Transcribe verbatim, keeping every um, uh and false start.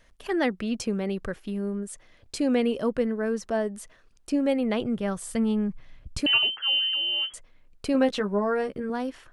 Can there be too many perfumes, too many open rosebuds, too many nightingales singing, too, too much aurora in life?